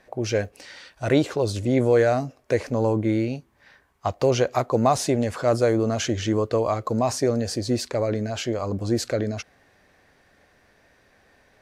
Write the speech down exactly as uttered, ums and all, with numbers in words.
že rýchlosť vývoja technológií a to, že ako masívne vchádzajú do našich životov a ako masívne si získavali naši alebo získali naši